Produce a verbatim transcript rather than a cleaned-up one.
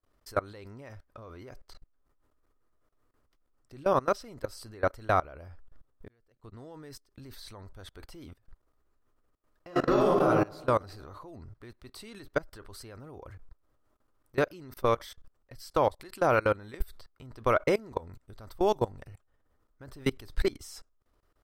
sedan länge övergett. Det lönar sig inte att studera till lärare ur ett ekonomiskt livslångt perspektiv. Ändå har lärares lönesituation blivit betydligt bättre på senare år. Det har införts ett statligt lärarlönelyft inte bara en gång utan två gånger. Men till vilket pris?